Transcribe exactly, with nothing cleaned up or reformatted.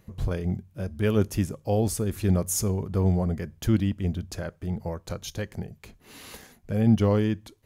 playing abilities also if you're not so don't want to get too deep into tapping or touch technique. Then enjoy it